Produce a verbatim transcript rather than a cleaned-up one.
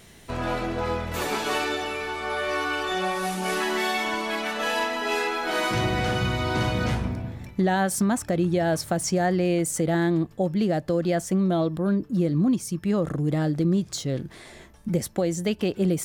Las mascarillas faciales serán obligatorias en Melbourne y el municipio rural de Mitchell, después de que el